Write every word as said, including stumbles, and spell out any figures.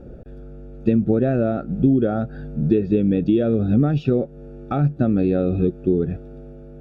Temporada dura desde mediados de mayo hasta mediados de octubre.